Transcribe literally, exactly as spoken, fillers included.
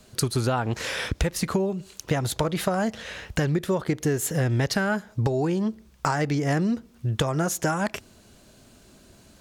zu, zu sagen. PepsiCo, wir haben Spotify, dann Mittwoch gibt es äh, Meta, Boeing, I B M, Donnerstag